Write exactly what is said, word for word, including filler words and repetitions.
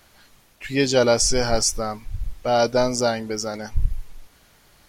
توی جلسه هستم. بعدا زنگ بزنه